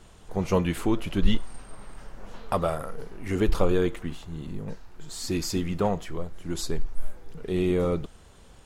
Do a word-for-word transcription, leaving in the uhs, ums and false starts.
contre Jean Dufaux, tu te dis ah ben je vais travailler avec lui. C'est, c'est évident, tu vois, tu le sais. Et euh,